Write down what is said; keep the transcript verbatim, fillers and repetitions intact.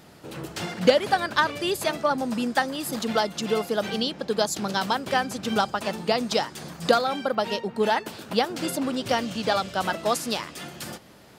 Dari tangan artis yang telah membintangi sejumlah judul film ini, petugas mengamankan sejumlah paket ganja dalam berbagai ukuran yang disembunyikan di dalam kamar kosnya.